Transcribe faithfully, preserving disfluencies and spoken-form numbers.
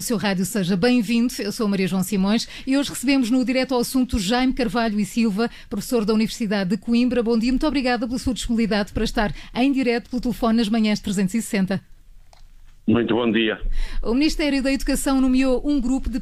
O seu rádio seja bem-vindo, eu sou a Maria João Simões e hoje recebemos no Direto ao Assunto Jaime Carvalho e Silva, professor da Universidade de Coimbra. Bom dia, muito obrigada pela sua disponibilidade para estar em direto pelo telefone nas manhãs trezentos e sessenta. Muito bom dia. O Ministério da Educação nomeou um grupo de